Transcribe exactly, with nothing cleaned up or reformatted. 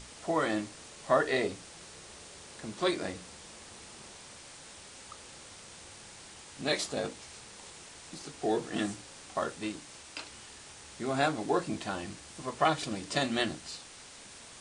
pour in part A completely. Next step is to pour in part B. You will have a working time of approximately ten minutes.